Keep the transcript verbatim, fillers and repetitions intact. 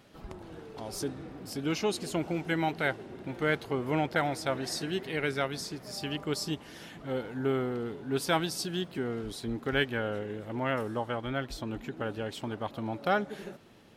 Alors, c'est, c'est deux choses qui sont complémentaires. On peut être volontaire en service civique et réserviste civique aussi. Euh, le, le service civique, euh, c'est une collègue euh, à moi, Laure Verdenal, qui s'en occupe à la direction départementale.